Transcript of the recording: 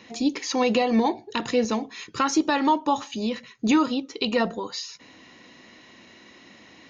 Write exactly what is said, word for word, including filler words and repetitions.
sont également, à présent, principalement porphyre, diorite et gabbros.